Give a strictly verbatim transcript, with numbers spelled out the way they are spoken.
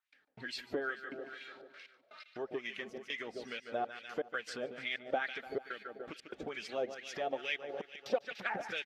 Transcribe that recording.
Here's Farrell working against Eaglesmith. Now Ferentsen, hand back to Farrell, puts it between his legs, down the lane, jump past it.